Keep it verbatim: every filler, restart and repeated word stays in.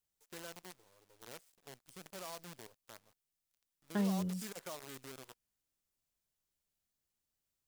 Sitelendiydi orada biraz. O, bu sefer abiydi o. Tamam. Bunu abisiyle kavga ediyorum.